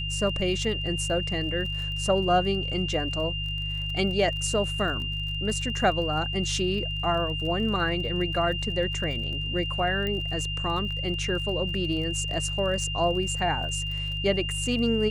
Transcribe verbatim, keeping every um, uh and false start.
so patient and so tender, so loving and gentle, and yet so firm. Mister Trévèllat and she are of one mind in regard to their training, requiring as prompt and cheerful obedience as Horace always has, yet exceedingly